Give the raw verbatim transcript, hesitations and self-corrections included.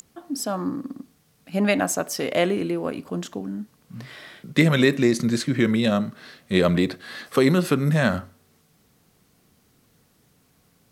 som henvender sig til alle elever i grundskolen. Det her med letlæsning, det skal vi høre mere om, øh, om lidt. For emnet for den her